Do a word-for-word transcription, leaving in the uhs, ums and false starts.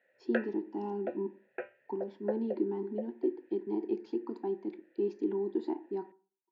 Siinkirjutajal kulus mõnikümmend minutit, et need ekslikud väited Eesti looduse ja